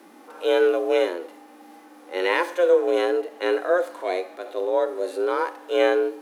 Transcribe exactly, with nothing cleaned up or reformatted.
in the wind. And after the wind, an earthquake, but the Lord was not in